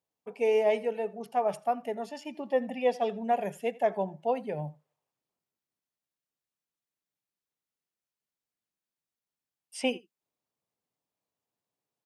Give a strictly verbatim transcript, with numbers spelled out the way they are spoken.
porque a ellos les gusta bastante. No sé si tú tendrías alguna receta con pollo. Sí,